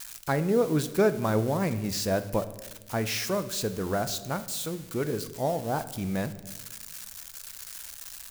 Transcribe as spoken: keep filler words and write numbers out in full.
"I knew it was good, my wine," he said, but I shrugged, said the rest. Not so good as all that he meant.